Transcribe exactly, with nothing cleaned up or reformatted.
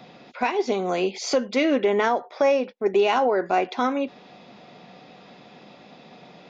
Surprisingly subdued and outplayed for the hour by Tommy